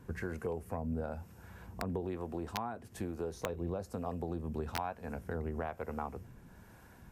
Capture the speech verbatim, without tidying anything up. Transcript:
Temperatures go from the unbelievably hot to the slightly less than unbelievably hot in a fairly rapid amount of